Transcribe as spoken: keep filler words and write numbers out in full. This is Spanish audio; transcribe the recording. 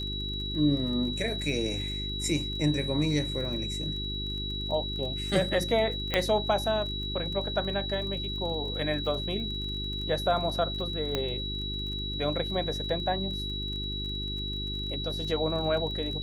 Mm, creo que sí, entre comillas fueron elecciones. Ok, es que eso pasa, por ejemplo, que también acá en México en el dos mil ya estábamos hartos de, de un régimen de setenta años. Entonces llegó uno nuevo que dijo,